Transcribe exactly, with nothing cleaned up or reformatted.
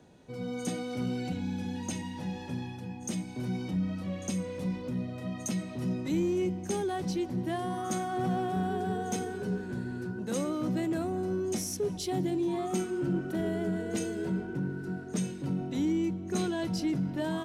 Piccola città dove non succede niente, piccola città